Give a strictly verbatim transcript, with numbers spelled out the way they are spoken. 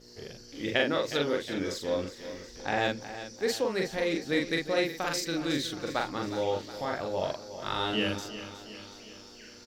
Yeah, not so much in this one. Um, this one they play they, they play fast and loose with the Batman lore quite a lot, and yes.